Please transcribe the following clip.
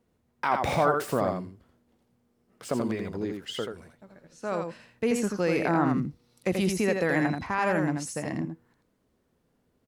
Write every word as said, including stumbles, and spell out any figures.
apart from someone being a believer, certainly. Okay. So basically, um, if you see that they're in a pattern of sin,